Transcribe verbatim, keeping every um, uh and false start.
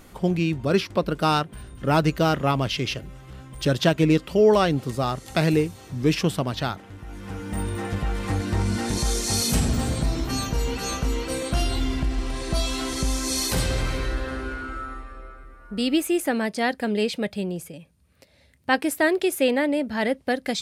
होंगी वरिष्ठ पत्रकार राधिका रामाशेषन। चर्चा के लिए थोड़ा इंतजार, पहले विश्व समाचार। बीबीसी समाचार कमलेश मठेनी से। पाकिस्तान की सेना ने भारत पर